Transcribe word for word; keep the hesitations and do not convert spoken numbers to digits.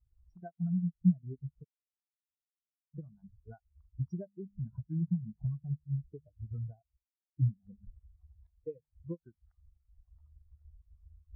私がこの店好きな理由としてもちろんなんですが、いちがついちのはちじはんにこの配信をしていた自分が好きになります。で、すごく